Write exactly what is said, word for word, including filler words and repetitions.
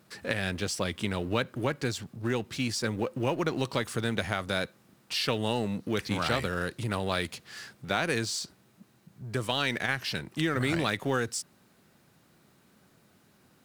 and just like, you know, what what does real peace and what what would it look like for them to have that shalom with each right. other? You know, like that is divine action. You know what right. I mean? Like where it's